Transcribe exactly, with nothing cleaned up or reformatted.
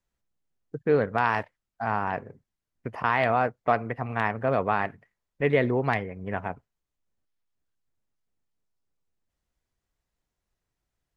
ก็คือแบบว่าอ่าสุดท้ายแบบว่าตอนไปทำงานมันก็แบบว่าได้เรียนรู้ใหม่อย่างนี้เหรอครับ